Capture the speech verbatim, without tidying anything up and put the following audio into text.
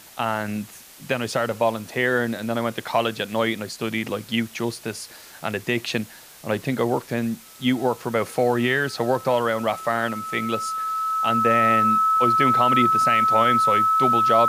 and then I started volunteering, and then I went to college at night and I studied like youth justice and addiction. And I think I worked in youth work for about four years. So I worked all around Rathfarnham, Finglas. And then I was doing comedy at the same time, so I double job